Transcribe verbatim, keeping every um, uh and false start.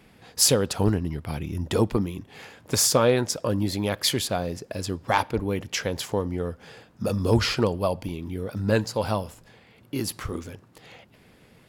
serotonin in your body and dopamine. The science on using exercise as a rapid way to transform your emotional well-being, your mental health, is proven.